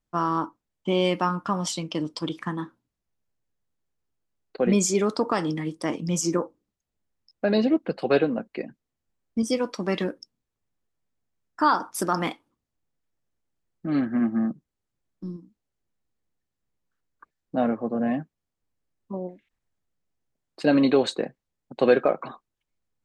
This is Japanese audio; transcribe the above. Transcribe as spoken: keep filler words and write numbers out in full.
は定番かもしれんけど鳥かな。目鳥。白とかになりたい。目白。え、メジロって飛べるんだっけ？目白飛べるか、ツバメ。うん、うん、うん。うん。なるほどね。そう。ちなみにどうして？飛べるからか。